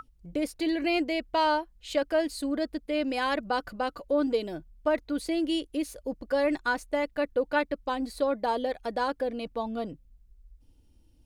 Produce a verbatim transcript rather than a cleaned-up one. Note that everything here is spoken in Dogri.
डिस्टिलरें दे भाऽ, शक्ल सूरत ते म्यार बक्ख बक्ख होंदे न, पर तुसें गी इस उपकरण आस्तै घट्टोघट्ट पंज सौ डालर अदा करने पौङन।